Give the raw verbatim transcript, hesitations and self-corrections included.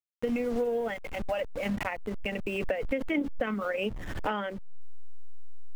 the new rule and, and what its impact is going to be. But just in summary, um,